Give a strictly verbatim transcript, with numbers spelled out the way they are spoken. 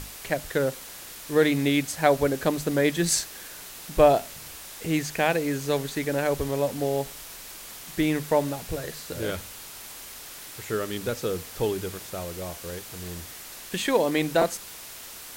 Kepka really needs help when it comes to majors, but his caddy is obviously going to help him a lot more being from that place. So. Yeah, for sure. I mean, that's a totally different style of golf, right? I mean, for sure. I mean, that's